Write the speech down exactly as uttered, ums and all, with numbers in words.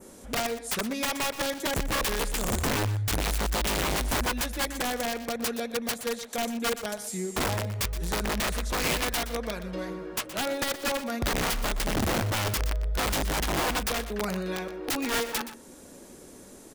So me and my friends and brothers know that listen direct, but no let the message come they pass you by. This is number six for you to talk about mine. Don't let go man come back. Cause it's like I got one lap. Ooh yeah.